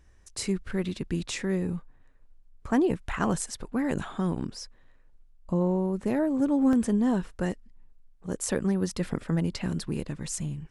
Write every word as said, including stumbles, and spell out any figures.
It's too pretty to be true. Plenty of palaces, but where are the homes? Oh, there are little ones enough, but well, it certainly was different from any towns we had ever seen.